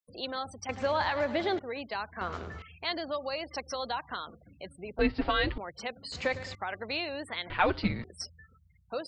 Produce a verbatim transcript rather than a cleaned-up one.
Email us at Tekzilla at revision three dot com. And as always, Tekzilla dot com. It's the place to find more tips, tricks, product reviews, and how-tos. Host